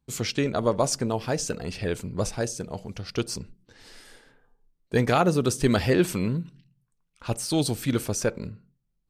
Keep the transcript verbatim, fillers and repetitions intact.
zu verstehen, aber was genau heißt denn eigentlich helfen? Was heißt denn auch unterstützen? Denn gerade so das Thema helfen hat so, so viele Facetten.